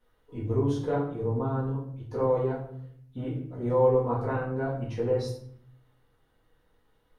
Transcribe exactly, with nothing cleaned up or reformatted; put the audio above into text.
i Brusca, i Romano, i Troia, i Riolo Matranga, i Celesti.